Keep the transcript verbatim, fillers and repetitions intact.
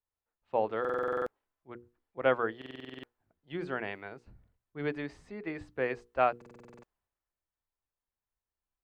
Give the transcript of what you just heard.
folder, would whatever y username is, we would do cd space dot